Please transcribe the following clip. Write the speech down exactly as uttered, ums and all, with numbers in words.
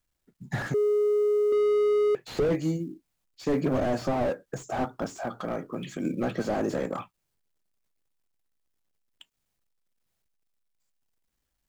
شاقي شاقي صار استحق استحق انه يكون في المركز العالي زي ده.